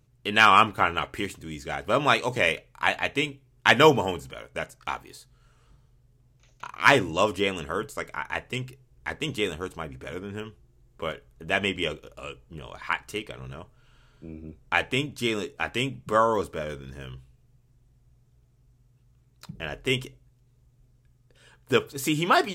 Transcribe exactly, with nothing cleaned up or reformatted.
And now I'm kind of not piercing through these guys. But I'm like, okay, I, I think, I know Mahomes is better. That's obvious. I love Jalen Hurts. Like, I, I think I think Jalen Hurts might be better than him. But that may be a, a you know a hot take. I don't know. Mm-hmm. I think Jalen. I think Burrow is better than him. And I think the see he might be